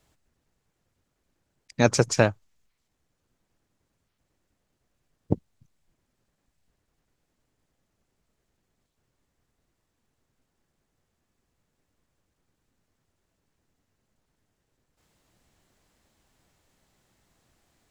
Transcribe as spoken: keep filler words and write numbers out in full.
আচ্ছা আচ্ছা।